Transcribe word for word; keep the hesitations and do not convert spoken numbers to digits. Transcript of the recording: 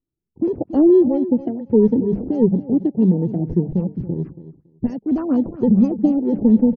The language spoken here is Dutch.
Since only one percent factors in the state of ethical manufacturing practices, Factor Dogs is head-to-head with Central